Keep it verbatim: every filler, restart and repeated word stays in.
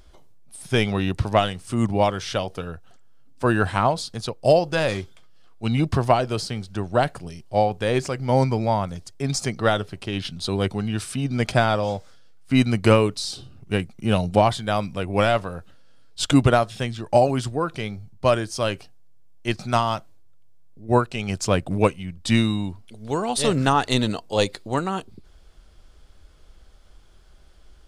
thing where you're providing food, water, shelter for your house. And so all day, when you provide those things directly all day, it's like mowing the lawn. It's instant gratification. So like when you're feeding the cattle, feeding the goats, like, you know, washing down, like whatever, scooping out the things, you're always working, but it's like, it's not working. It's like what you do. We're also yeah. not in an, like, we're not,